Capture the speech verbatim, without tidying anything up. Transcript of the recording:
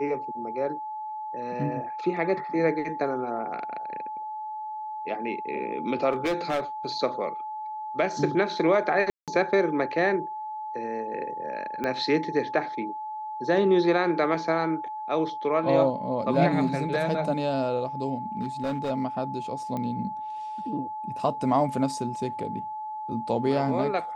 في المجال. مم. في حاجات كتيرة جدا أنا يعني متارجتها في السفر، بس في مم. نفس الوقت عايز أسافر مكان نفسيتي ترتاح فيه، زي نيوزيلندا مثلا أو أستراليا، اه اه لا، طبيعة نيوزيلندا في حتة خلابة. تانية لوحدهم. نيوزيلندا ما حدش اصلا ين- يتحط معاهم في نفس السكة دي. ما الطبيعة بقول هناك لك